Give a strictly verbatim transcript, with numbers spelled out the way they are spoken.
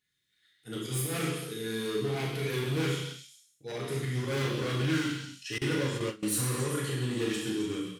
Hani kızlar e, bu artık evliler, bu artık bir yuvaya kurabilir şeyiyle bakıyorlar. İnsanlar orada kendini geliştiriyordu.